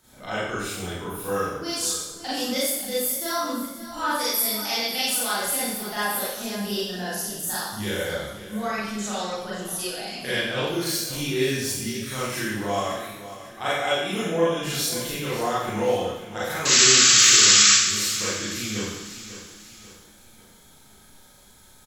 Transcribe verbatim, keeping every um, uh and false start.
I personally prefer. Which, I mean, this this film posits, and, and it makes a lot of sense, but that's like him being the most himself. Yeah, yeah. More in control of what he's doing. And Elvis, he is the country rock. I, I even more than just the king of rock and roll. I kind of really consider him just like the king of